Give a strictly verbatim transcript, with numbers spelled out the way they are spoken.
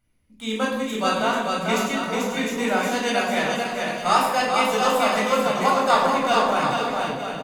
ਕੀਮਤ ਵਿੱਚ ਵਾਧਾ ਨਿਸ਼ਚਿਤ ਰੂਪ ਵਿੱਚ ਨਿਰਾਸ਼ਾਜਨਕ ਹੈ, ਖਾਸ ਕਰਕੇ ਜਦੋਂ ਸਾਡੇ ਕੋਲ ਬਹੁਤ ਘੱਟ ਵਿਕਲਪ ਹਨ।